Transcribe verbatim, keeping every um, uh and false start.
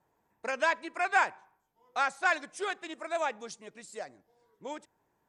Продать, не продать. А Сталин говорит, что это ты не продавать будешь мне, крестьянин? Мы